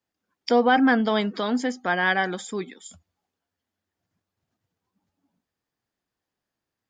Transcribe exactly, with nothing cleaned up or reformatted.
Tovar mandó entonces parar a los suyos.